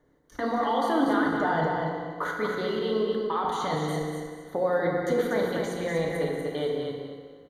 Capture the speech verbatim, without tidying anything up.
And we're also not done creating options for different experiences in